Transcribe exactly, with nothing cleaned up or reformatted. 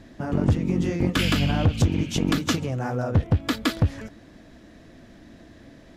I love chicken, chicken, chicken. I love chickity, chickity, chicken. I love it.